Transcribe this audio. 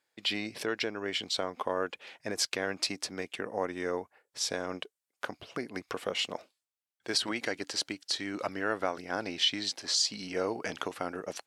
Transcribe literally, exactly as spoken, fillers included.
G third generation sound card, and it's guaranteed to make your audio sound completely professional. This week I get to speak to Amira Valiani. She's the C E O and co-founder of